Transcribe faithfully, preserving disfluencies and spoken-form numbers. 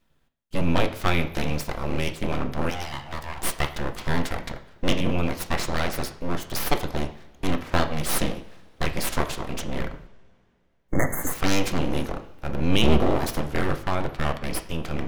you might find things that will make you want to bring in another inspector or contractor, maybe one that specializes more specifically in a problem you see, like a structural engineer. Next is financial and legal. Now, the main goal is to verify the property's income